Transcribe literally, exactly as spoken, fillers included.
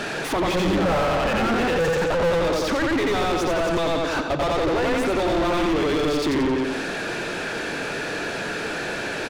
function. Uh, a story came out this last month about the lengths that will allow you to go to